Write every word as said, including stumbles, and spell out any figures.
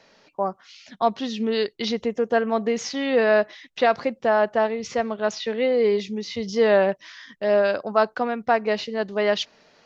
quoi. En plus, je me, j'étais totalement déçue. euh, puis après, tu as, réussi à me rassurer et je me suis dit, euh, euh, on va quand même pas gâcher notre voyage